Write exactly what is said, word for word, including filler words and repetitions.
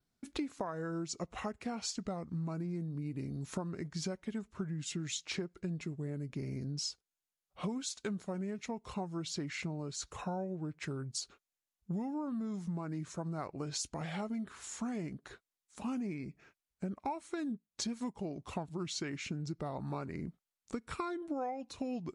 Fifty Fires, a podcast about money and meeting from executive producers Chip and Joanna Gaines. Host and financial conversationalist Carl Richards will remove money from that list by having frank, funny, and often difficult conversations about money. The kind we're all told